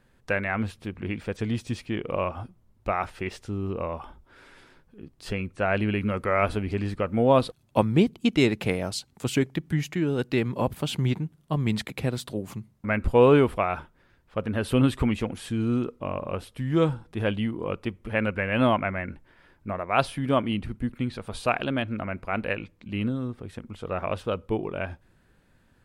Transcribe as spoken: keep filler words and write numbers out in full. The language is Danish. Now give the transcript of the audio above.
der nærmest blev helt fatalistiske og bare festede og tænkte, der er alligevel ikke noget at gøre, så vi kan lige så godt more os. Og midt i dette kaos forsøgte bystyret at dæmme op for smitten og mindske katastrofen. Man prøvede jo fra, fra den her sundhedskommissions side at, at styre det her liv, og det handler blandt andet om, at man, når der var sygdom i en bygning, så forsejlede man den, og man brændte alt linned, for eksempel, så der har også været bål af